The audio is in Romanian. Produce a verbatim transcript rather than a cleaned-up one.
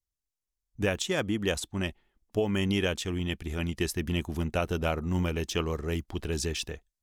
De aceea Biblia spune: pomenirea celui neprihănit este binecuvântată, dar numele celor răi putrezește.